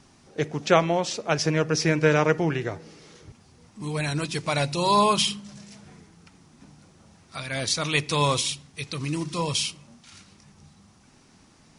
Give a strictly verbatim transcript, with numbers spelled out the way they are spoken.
Escuchamos al señor presidente de la República. Muy buenas noches para todos. Agradecerle estos, estos minutos